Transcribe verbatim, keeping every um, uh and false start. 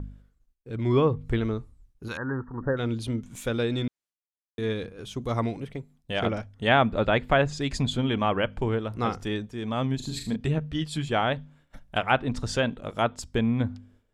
øh, mudret på en eller anden måde. Altså alle instrumentalerne ligesom falder ind i en øh, super harmonisk, ikke? Ja, ja, og der er ikke faktisk ikke sådan synderligt meget rap på heller. Altså, det, det er meget mystisk, men det her beat, synes jeg, er ret interessant og ret spændende.